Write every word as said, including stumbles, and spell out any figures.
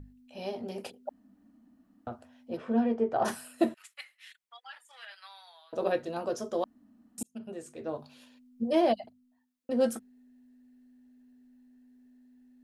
え、ね、けあ、え、振られてた？かわいそうやなとか言ってなんかちょっとわんですけど。で、で、ふつ